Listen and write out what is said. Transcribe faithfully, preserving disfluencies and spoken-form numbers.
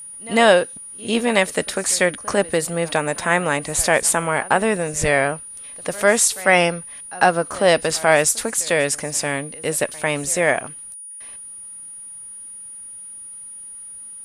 Note, even if the Twixtor clip is moved on the timeline to start somewhere other than zero, the first frame of a clip as far as Twixtor is concerned is at frame zero.